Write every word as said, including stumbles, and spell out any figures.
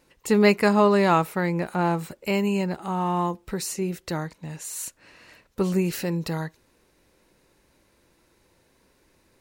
to make a holy offering of any and all perceived darkness, belief in darkness.